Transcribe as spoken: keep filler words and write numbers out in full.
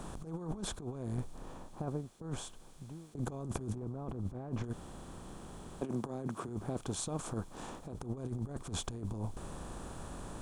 They were whisked away, having first duly gone through the amount of badgering the bride and bridegroom have to suffer at the wedding breakfast table.